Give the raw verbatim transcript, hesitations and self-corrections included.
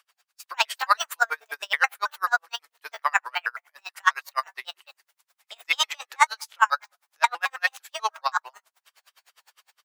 Like, start influencing the air filter opening to the carburetor and then try to start the engine. If the engine doesn't start, then when it's a fuel problem,